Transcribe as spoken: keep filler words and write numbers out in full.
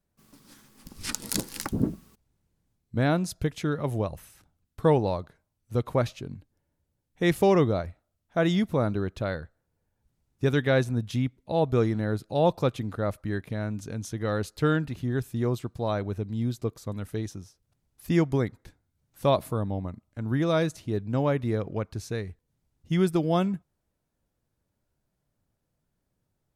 Man's Picture of Wealth. Prologue. The question. Hey, photo guy, how do you plan to retire? The other guys in the Jeep, all billionaires, all clutching craft beer cans and cigars, turned to hear Theo's reply with amused looks on their faces. Theo blinked, thought for a moment, and realized he had no idea what to say. He was the one